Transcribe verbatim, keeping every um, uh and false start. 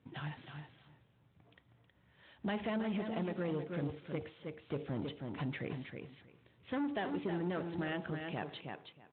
No, no. My family has emigrated from six, six different countries. Some of that was in the notes my uncles kept.